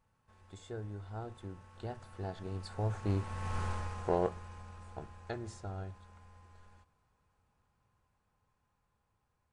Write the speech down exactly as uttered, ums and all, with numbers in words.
to show you how to get flash games for free for from any site.